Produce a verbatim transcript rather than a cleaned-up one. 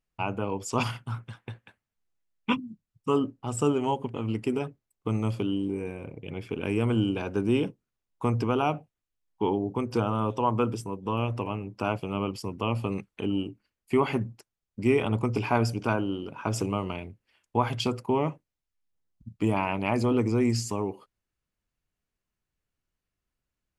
عداوة صح. حصل حصل لي موقف قبل كده. كنا في ال يعني في الأيام الإعدادية، كنت بلعب، وكنت أنا طبعا بلبس نظارة. طبعا أنت عارف إن أنا بلبس نظارة. فال... في واحد جه، أنا كنت الحارس بتاع ال- حارس المرمى يعني. واحد شاط كورة، يعني عايز أقول لك زي الصاروخ.